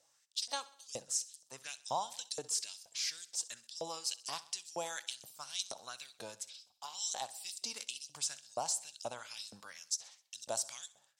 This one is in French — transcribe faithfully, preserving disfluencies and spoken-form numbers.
Check out Quince. They've got all the good stuff, shirts and polos, activewear, and fine leather goods, all at fifty to eighty percent less than other high-end brands. And the best part?